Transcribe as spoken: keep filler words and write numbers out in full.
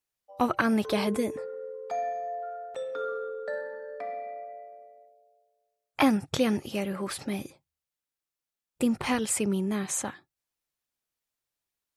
av Annika Hedin. Äntligen är du hos mig. Din päls i min näsa.